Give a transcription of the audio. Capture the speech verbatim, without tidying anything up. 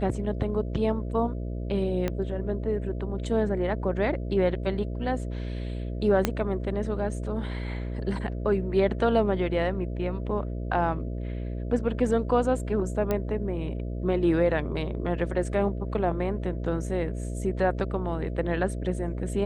casi no tengo tiempo, eh, pues realmente disfruto mucho de salir a correr y ver películas y básicamente en eso gasto la- o invierto la mayoría de mi tiempo, am, pues porque son cosas que justamente me, me liberan, me, me refrescan un poco la mente, entonces sí trato como de tenerlas presentes